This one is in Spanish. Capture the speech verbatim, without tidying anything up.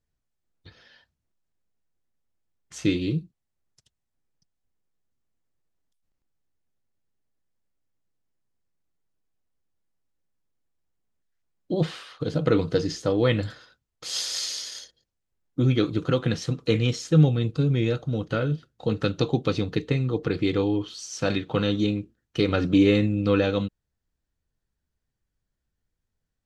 Sí, uf, esa pregunta sí está buena. Uy, yo, yo creo que en este, en este momento de mi vida como tal, con tanta ocupación que tengo, prefiero salir con alguien que más bien no le haga